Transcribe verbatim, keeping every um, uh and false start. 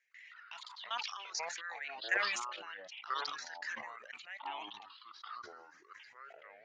Not almost throwing various plant out of the canoe and lie down.